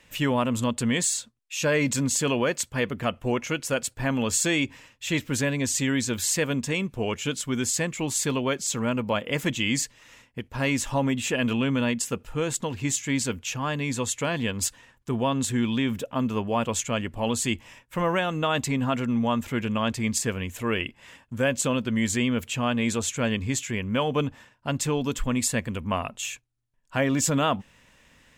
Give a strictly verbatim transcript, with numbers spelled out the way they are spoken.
Few items not to miss. Shades and Silhouettes, Paper-Cut Portraits, that's Pamela C. She's presenting a series of seventeen portraits with a central silhouette surrounded by effigies. It pays homage and illuminates the personal histories of Chinese Australians, the ones who lived under the White Australia policy from around nineteen oh one through to nineteen seventy-three. That's on at the Museum of Chinese Australian History in Melbourne until the twenty-second of March. Hey, listen up.